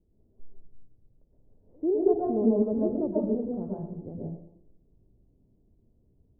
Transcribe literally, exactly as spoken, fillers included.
Фильм «Портной» смотреть в свободном качестве.